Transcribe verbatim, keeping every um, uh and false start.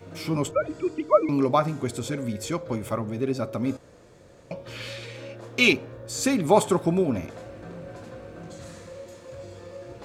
sono stati tutti inglobati in questo servizio, poi vi farò vedere esattamente. E se il vostro comune